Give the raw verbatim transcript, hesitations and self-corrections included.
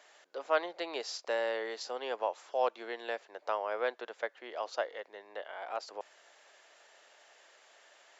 The funny thing is there is only about four durian left in the town. I went to the factory outside and then I asked about